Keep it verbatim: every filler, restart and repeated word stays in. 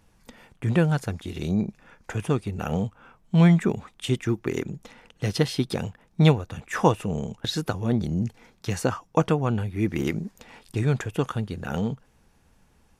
듄덩아 삼지린 조속이랑 문중 제주배 레자시경 니와던 초송 스다원인 계사 어떠원의 유비 개용 조속한 기능